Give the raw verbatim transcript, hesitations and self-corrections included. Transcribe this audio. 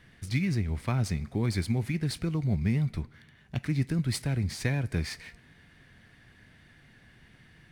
Dizem ou fazem coisas movidas pelo momento, acreditando estarem certas.